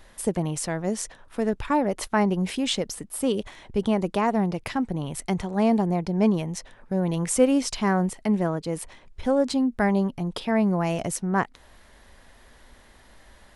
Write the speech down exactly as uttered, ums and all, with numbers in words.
Sabini service for the pirates finding few ships at sea began to gather into companies and to land on their dominions, ruining cities, towns, and villages, pillaging, burning, and carrying away as much